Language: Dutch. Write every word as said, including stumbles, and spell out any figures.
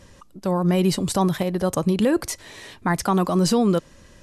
door medische omstandigheden dat dat niet lukt. Maar het kan ook andersom.